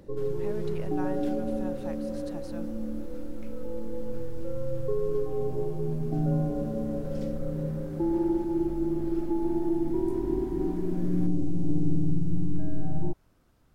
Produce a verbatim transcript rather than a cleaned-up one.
Parody aligned with Fairfax's Tessa.